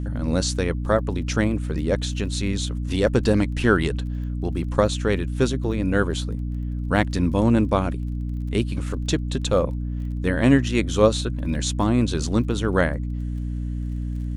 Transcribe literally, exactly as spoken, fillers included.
unless they have properly trained for the exigencies of the epidemic period, will be prostrated physically and nervously, racked in bone and body, aching from tip to toe, their energy exhausted and their spines as limp as a rag.